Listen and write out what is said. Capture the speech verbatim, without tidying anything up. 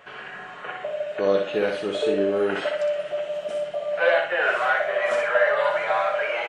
Broadcast receivers.